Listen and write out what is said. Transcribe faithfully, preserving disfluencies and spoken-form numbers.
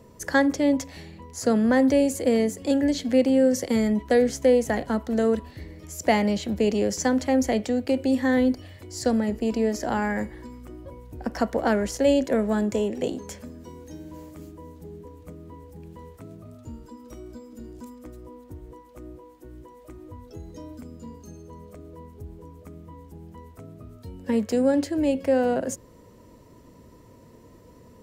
content. So Mondays is English videos and Thursdays I upload Spanish videos. Sometimes I do get behind, so my videos are a couple hours late or one day late. I do want to make a